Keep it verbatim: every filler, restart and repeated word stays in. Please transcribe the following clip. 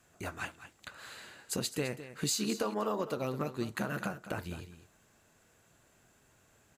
病。そして不思議と物事がうまくいかなかったり、